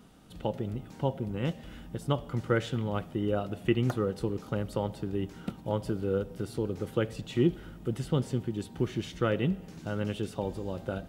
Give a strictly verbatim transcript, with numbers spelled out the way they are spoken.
pop in pop in there. It's not compression like the uh, the fittings where it sort of clamps onto the onto the, the sort of the flexi tube, but this one simply just pushes straight in and then it just holds it like that.